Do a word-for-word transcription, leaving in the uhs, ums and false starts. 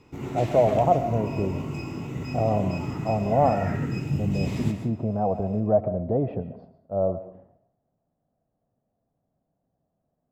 I saw a lot of nurses um, online when the C D C came out with their new recommendations of